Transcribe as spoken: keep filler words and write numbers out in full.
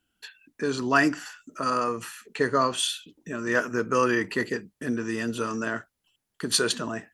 is length of kickoffs, you know, the the ability to kick it into the end zone there consistently.